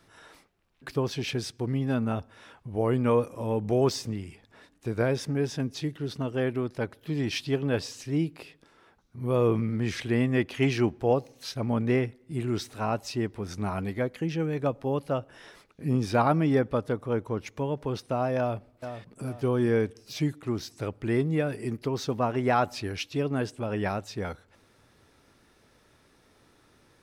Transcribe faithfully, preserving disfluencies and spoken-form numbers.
Kdo se še spominja na vojno o Bosni? Tedaj sem jaz en ciklus naredil, tak tudi štirinajst slik v mišljenje križu pot, samo ne ilustracije poznanega križevega pota. In zame je pa tako rekoč prva postaja, to je ciklus trpljenja in to so variacije, štirinajst variacijah.